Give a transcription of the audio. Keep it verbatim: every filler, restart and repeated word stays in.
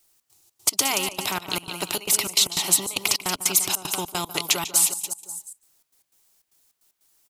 Today, apparently, the police commissioner has nicked Nancy's purple velvet dress.